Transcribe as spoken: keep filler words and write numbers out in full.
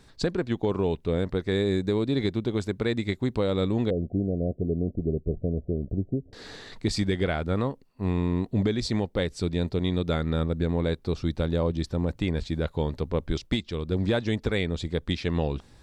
sempre più corrotto, eh, perché devo dire che tutte queste prediche qui poi alla lunga inquinano anche le menti delle persone semplici che si degradano. Mm, un bellissimo pezzo di Antonino Danna, l'abbiamo letto su Italia Oggi stamattina, ci dà conto proprio spicciolo, da un viaggio in treno si capisce molto.